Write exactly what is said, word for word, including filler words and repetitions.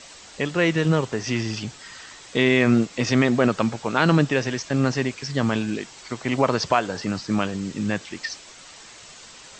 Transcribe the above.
El Rey del Norte, sí, sí, sí. Eh, ese, me- bueno, tampoco, ah, no mentiras, él está en una serie que se llama, el, creo que El Guardaespaldas, si no estoy mal, en, en Netflix.